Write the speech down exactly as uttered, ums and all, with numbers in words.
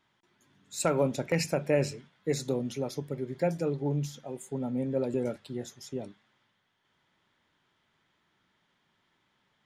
Segons aquesta tesi, és doncs la superioritat d'alguns el fonament de la jerarquia social.